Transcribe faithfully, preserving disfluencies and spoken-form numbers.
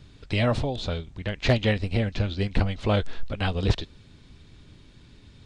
the aerofoil, so we don't change anything here in terms of the incoming flow, but now the lifted